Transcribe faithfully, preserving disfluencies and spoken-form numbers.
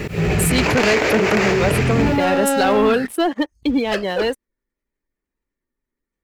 Sí, correcto. Entonces básicamente abres la bolsa y añades